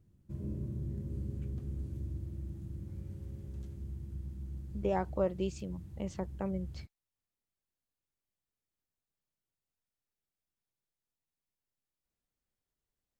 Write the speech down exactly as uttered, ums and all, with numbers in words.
De acuerdísimo, exactamente.